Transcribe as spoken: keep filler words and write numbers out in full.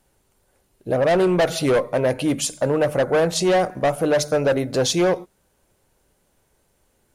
La gran inversió en equips en una freqüència va fer l'estandardització